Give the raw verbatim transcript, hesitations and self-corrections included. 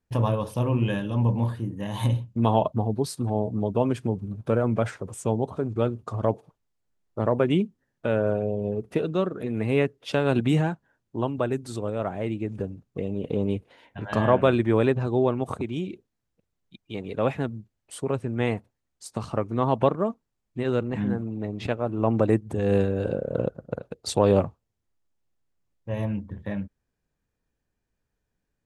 طب هيوصلوا اللمبه بمخي ازاي؟ ما هو ما هو بص، ما هو الموضوع مش مب- بطريقه مباشره، بس هو مخك جواه الكهرباء. الكهرباء دي آه تقدر ان هي تشغل بيها لمبه ليد صغيره عادي جدا، يعني يعني الكهرباء تمام. اللي بيولدها جوه المخ دي، يعني لو احنا بصوره ما استخرجناها بره، نقدر ان احنا امم ن- نشغل لمبه ليد آه صغيره. فهمت فهمت.